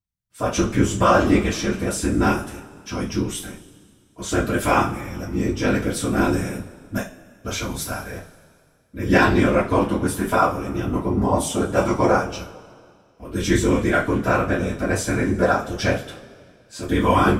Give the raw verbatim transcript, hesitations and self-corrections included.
Faccio più sbagli che scelte assennate, cioè giuste. Ho sempre fame e la mia igiene personale, beh, lasciamo stare. Negli anni ho raccolto queste favole, mi hanno commosso e dato coraggio. Ho deciso di raccontarvele per essere liberato, certo. Sapevo anche